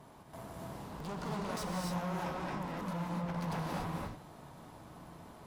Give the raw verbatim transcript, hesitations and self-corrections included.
Yo creo que la semana ahora